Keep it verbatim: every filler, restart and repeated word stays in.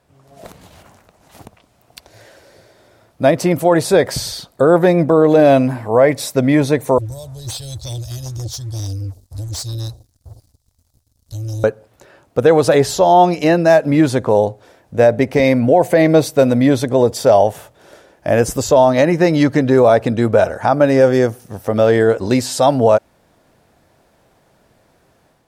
nineteen forty-six, Irving Berlin writes the music for a Broadway show called Annie Gets Your Gun. Never seen it? Don't know. But, but there was a song in that musical that became more famous than the musical itself, and it's the song, Anything You Can Do, I Can Do Better. How many of you are familiar, at least somewhat?